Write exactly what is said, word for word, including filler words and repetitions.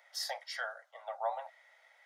cincture in the Roman